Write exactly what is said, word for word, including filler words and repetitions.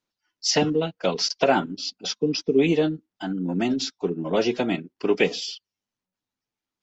Sembla que els trams es construïren en moments cronològicament propers.